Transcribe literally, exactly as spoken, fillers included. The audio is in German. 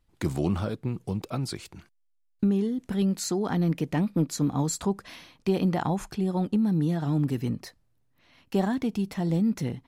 Gewohnheiten und Ansichten. Mill bringt so einen Gedanken zum Ausdruck, der in der Aufklärung immer mehr Raum gewinnt. Gerade die Talente,